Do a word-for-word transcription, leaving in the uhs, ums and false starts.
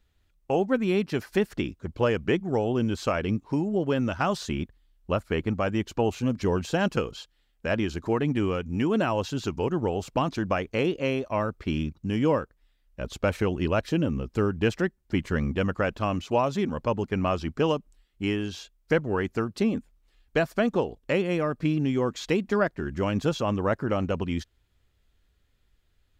over the age of fifty could play a big role in deciding who will win the House seat left vacant by the expulsion of George Santos. That is according to a new analysis of voter rolls sponsored by A A R P New York. That special election in the third District, featuring Democrat Tom Suozzi and Republican Mazi Pilip, is February thirteenth. Beth Finkel, A A R P New York State Director, joins us on the record on W.